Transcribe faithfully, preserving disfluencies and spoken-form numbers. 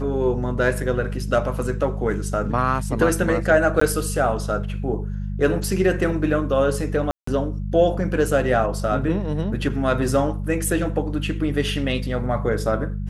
vou mandar essa galera aqui estudar pra fazer tal coisa, sabe? Massa, Então isso massa, também massa. cai na coisa social, sabe? Tipo, eu não conseguiria ter um bilhão de dólares sem ter uma visão um pouco empresarial, sabe? Uhum, Do uhum. tipo, uma visão, nem que seja um pouco do tipo investimento em alguma coisa, sabe?